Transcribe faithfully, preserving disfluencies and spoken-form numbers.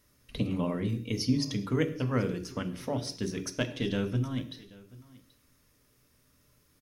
Tinglory is used to grit the roads when frost is expected overnight.